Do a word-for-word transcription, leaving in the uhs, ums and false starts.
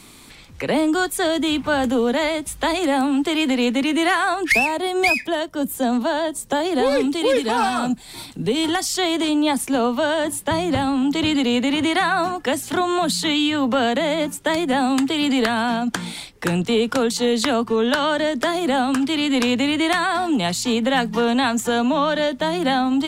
Crenguță de pădureț, tairam, tiridiridiram, tare mi-a plăcut să învăț, tairam, tiridiram, de la șei din ea slovăț, tairam, tiridiridiram, că-s frumos și iubăreț, tairam, tiridiram, cânticul și jocul lor, tairam, tiridiridiram, ne-a și drag până am să mor, tairam,